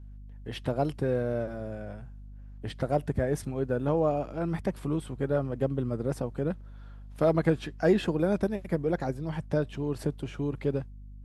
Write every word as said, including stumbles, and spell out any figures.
اشتغلت آه، اشتغلت كاسمه ايه ده اللي هو انا محتاج فلوس وكده جنب المدرسة وكده. فما كانش اي شغلانة تانية، كان بيقولك عايزين واحد تلات شهور ست شهور كده.